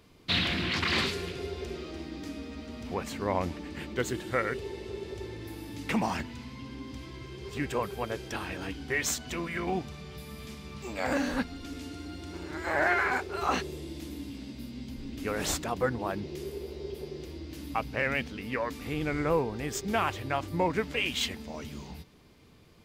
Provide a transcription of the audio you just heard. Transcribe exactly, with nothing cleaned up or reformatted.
What's wrong? Does it hurt? Come on. You don't want to die like this, do you? You're a stubborn one. Apparently, your pain alone is not enough motivation for you.